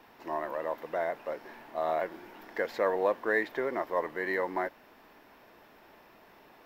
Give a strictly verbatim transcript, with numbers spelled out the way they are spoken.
on it right off the bat, but uh, I've got several upgrades to it, and I thought a video might